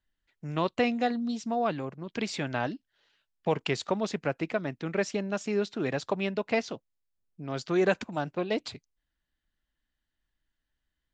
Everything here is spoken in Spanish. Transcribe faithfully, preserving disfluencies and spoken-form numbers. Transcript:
no tenga el mismo valor nutricional porque es como si prácticamente un recién nacido estuvieras comiendo queso, no estuviera tomando leche.